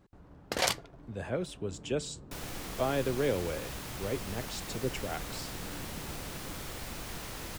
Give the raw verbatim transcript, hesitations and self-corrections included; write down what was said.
The house was just by the railway, right next to the tracks.